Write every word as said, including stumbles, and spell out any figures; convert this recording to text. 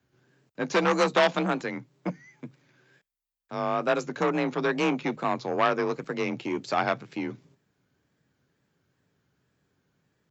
Nintendo goes dolphin hunting. uh, that is the code name for their GameCube console. Why are they looking for GameCubes? I have a few.